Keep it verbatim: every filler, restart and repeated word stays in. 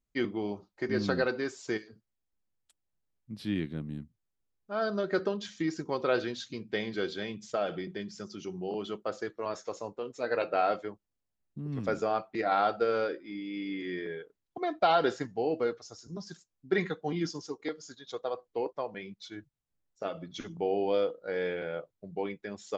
Igor, queria te Hum, agradecer. diga-me. Ah, não, que é tão difícil encontrar gente que entende a gente, sabe? Entende o senso de humor. Hoje eu passei por uma situação tão desagradável. Eu fui Hum, fazer uma piada e comentário assim, bobo. Aí eu pensei assim, não se brinca com isso, não sei o quê. Eu pensei, gente, eu estava totalmente, sabe, de boa, é, com boa intenção.